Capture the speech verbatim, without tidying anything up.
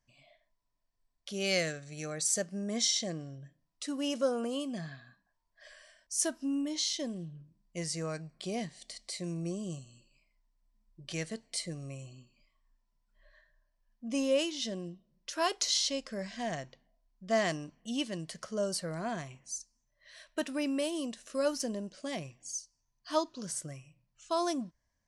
Give your submission to Evelina. Submission is your gift to me. Give it to me. The Asian tried to shake her head, then even to close her eyes, but remained frozen in place, helplessly falling